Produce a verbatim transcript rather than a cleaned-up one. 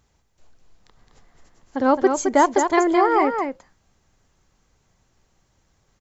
робот себя поздравляет